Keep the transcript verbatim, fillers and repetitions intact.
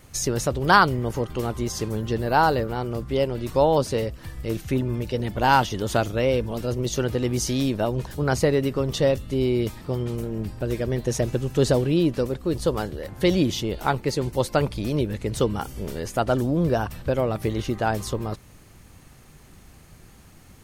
È stato un anno fortunatissimo in generale, un anno pieno di cose, il film Che ne Placido, Sanremo, la trasmissione televisiva, un, una serie di concerti con praticamente sempre tutto esaurito, per cui insomma felici, anche se un po' stanchini perché insomma è stata lunga, però la felicità insomma